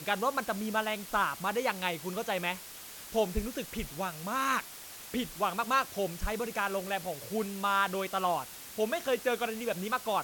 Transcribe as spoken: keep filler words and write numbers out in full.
กันว่ามันจะมีแมลงสาบมาได้ยังไงคุณเข้าใจไหมผมถึงรู้สึกผิดหวังมากผิดหวังมากๆผมใช้บริการโรงแรมของคุณมาโดยตลอดผมไม่เคยเจอกรณีแบบนี้มาก่อน